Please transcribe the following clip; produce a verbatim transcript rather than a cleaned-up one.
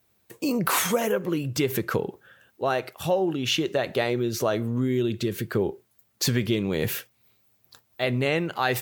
incredibly difficult. Like, holy shit, that game is like really difficult to begin with. And then I